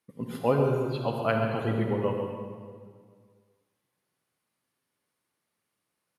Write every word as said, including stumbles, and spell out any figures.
Und freuen Sie sich auf einen Karibikurlaub.